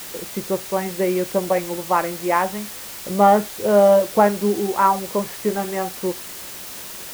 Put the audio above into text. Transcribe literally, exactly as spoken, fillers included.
situações, daí eu também o levar em viagem, mas uh, quando há um congestionamento